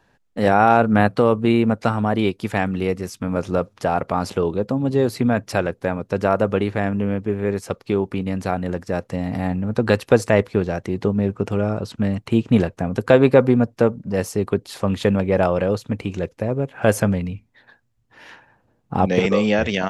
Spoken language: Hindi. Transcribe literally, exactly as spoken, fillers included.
यार मैं तो अभी मतलब हमारी एक ही फैमिली है जिसमें मतलब चार पांच लोग हैं, तो मुझे उसी में अच्छा लगता है। मतलब ज़्यादा बड़ी फैमिली में भी फिर सबके ओपिनियंस आने लग जाते हैं एंड मतलब गचपच टाइप की हो जाती है, तो मेरे को थोड़ा उसमें ठीक नहीं लगता। मतलब कभी कभी मतलब जैसे कुछ फंक्शन वगैरह हो रहा है उसमें ठीक लगता है, पर हर समय नहीं। आपके नहीं तो नहीं यार, यहाँ